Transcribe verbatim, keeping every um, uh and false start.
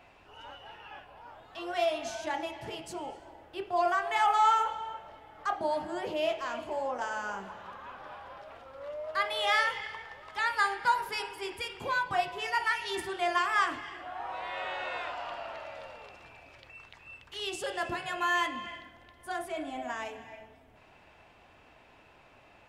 因为选的退出，伊无人了咯，啊无好下也好啦。安尼啊，敢人讲是毋是真看袂起咱咱义顺的人啊？义顺的朋友们，这些年来。